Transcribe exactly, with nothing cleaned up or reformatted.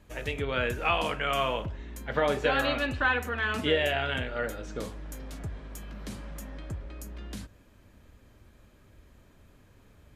I think it was, oh no. I probably said Don't it even try to pronounce yeah, it. Yeah, all right, let's go.